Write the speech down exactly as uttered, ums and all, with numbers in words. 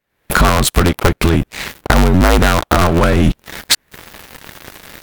cars pretty quickly, and we made our, our way